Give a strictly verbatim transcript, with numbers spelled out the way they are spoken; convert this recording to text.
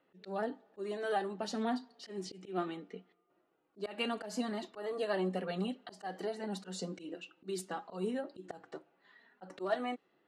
virtual, pudiendo dar un paso más sensitivamente, ya que en ocasiones pueden llegar a intervenir hasta tres de nuestros sentidos: vista, oído y tacto. Actualmente